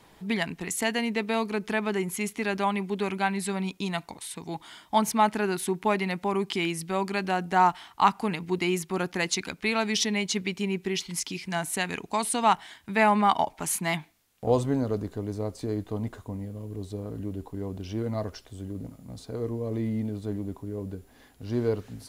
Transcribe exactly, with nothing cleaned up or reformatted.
Biljan Presedani da Beograd treba da insistira da oni budu organizovani i na Kosovu. On smatra da su pojedine poruke iz Beograda da ako ne bude izbora trećeg aprila više neće biti ni prištinskih na severu Kosova veoma opasne. Ozbiljna radikalizacija i to nikako nije dobro za ljude koji ovdje žive, naročito za ljude na severu, ali i za ljude koji ovdje žive.